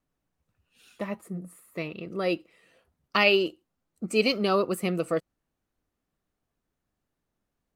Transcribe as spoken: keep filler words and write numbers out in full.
That's insane. Like, I didn't know it was him the first